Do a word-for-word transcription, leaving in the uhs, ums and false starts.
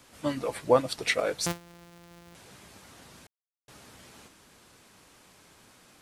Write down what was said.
of one of the tribes.